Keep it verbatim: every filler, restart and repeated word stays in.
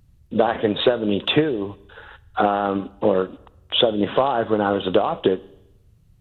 back in seventy-two um, or seventy-five when I was adopted,